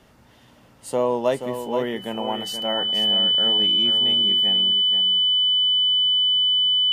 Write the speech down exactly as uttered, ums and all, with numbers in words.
So like so before, like you're going to want to start in an early evening. You can, you can